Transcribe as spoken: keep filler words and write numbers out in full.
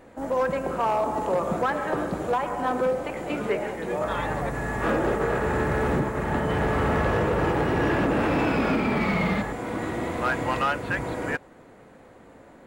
Boarding call for Quantum flight number sixty-six. Flight one nine six.